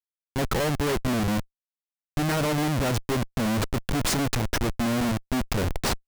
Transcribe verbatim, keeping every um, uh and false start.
Like all great men, he not only does good things but keeps in touch with men and secrets.